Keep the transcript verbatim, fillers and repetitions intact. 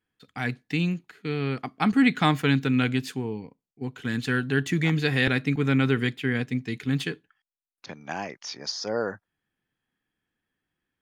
So I think uh, I- I'm pretty confident the Nuggets will will clinch. They're they're two games ahead. I think with another victory, I think they clinch it. Tonight, yes, sir.